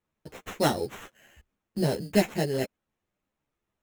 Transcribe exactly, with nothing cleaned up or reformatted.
twelve. No, definitely.